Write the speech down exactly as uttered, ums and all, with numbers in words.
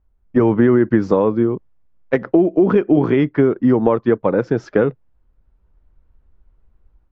Eu vi o episódio. É que o, o, Ri- o Rick e o Morty aparecem sequer?